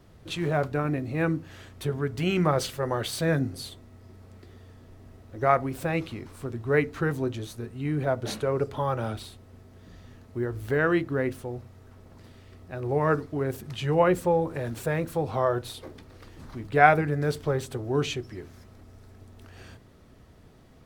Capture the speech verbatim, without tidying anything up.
what you have done in him to redeem us from our sins. God, we thank you for the great privileges that you have bestowed upon us. We are very grateful. And Lord, with joyful and thankful hearts, we've gathered in this place to worship you.